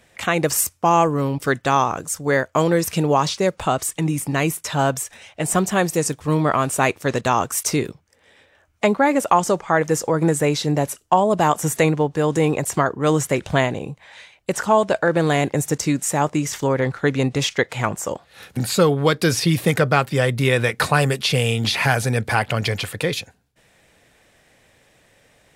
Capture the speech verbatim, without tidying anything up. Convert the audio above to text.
kind of spa room for dogs where owners can wash their pups in these nice tubs, and sometimes there's a groomer on site for the dogs too. And Greg is also part of this organization that's all about sustainable building and smart real estate planning. It's called the Urban Land Institute Southeast Florida and Caribbean District Council. And so what does he think about the idea that climate change has an impact on gentrification?